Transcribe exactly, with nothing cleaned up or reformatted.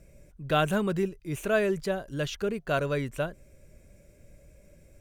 गाझामधील इस्रायलच्या लष्करी कारवाईचा